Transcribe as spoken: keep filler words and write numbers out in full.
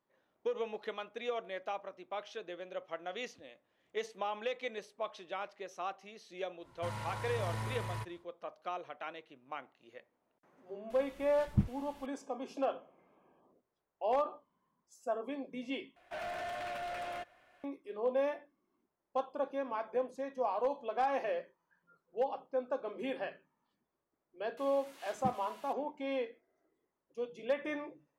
पूर्व मुख्यमंत्री और नेता प्रतिपक्ष देवेंद्र फडणवीस ने इस मामले की निष्पक्ष जांच के साथ ही सीएम उद्धव ठाकरे और गृह मंत्री को तत्काल हटाने की मांग की है। मुंबई के पूर्व पुलिस कमिश्नर और सर्विंग डीजी, इन्होंने पत्र के माध्यम से जो आरोप लगाए हैं वो अत्यंत गंभीर है। मैं तो ऐसा मानता हूं कि जो जिलेटिन